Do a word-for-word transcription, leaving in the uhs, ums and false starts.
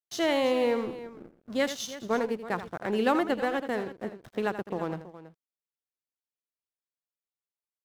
יש, בוא נגיד ככה, אני לא מדברת על תחילת הקורונה.